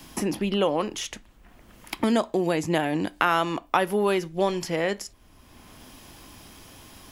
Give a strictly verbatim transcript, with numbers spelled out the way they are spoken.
since we launched, well, not always known, um, I've always wanted